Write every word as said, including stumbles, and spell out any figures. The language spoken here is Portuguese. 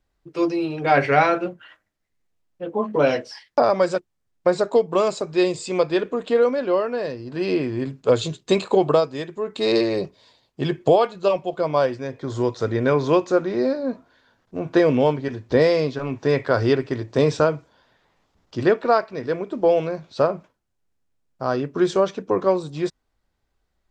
todo engajado. É complexo. Ah, mas a, mas a cobrança de, em cima dele porque ele é o melhor, né? Ele, ele- a gente tem que cobrar dele porque ele pode dar um pouco a mais, né, que os outros ali, né? Os outros ali é, não tem o nome que ele tem, já não tem a carreira que ele tem, sabe? Que ele é o craque, né? Ele é muito bom, né? Sabe? Aí por isso eu acho que por causa disso.